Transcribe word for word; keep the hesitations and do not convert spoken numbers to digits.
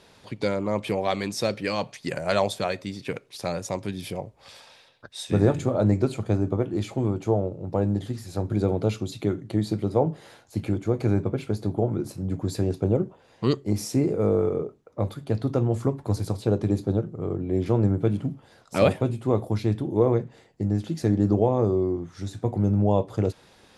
truc d'un nain, puis on ramène ça, puis hop, puis ah, là on se fait arrêter ici, tu vois. C'est c'est un peu différent. Bah d'ailleurs, tu C'est. vois, anecdote sur Casa de Papel, et je trouve, tu vois, on, on parlait de Netflix, et c'est un peu les avantages aussi qu'a qu'a eu cette plateforme, c'est que, tu vois, Casa de Papel, je sais pas si t'es au courant, mais c'est du coup série espagnole, Hmm. et c'est euh, un truc qui a totalement flop quand c'est sorti à la télé espagnole. Euh, les gens n'aimaient pas du tout, Ah ça n'a ouais? pas du tout accroché et tout, ouais, ouais. Et Netflix a eu les droits, euh, je sais pas combien de mois après la.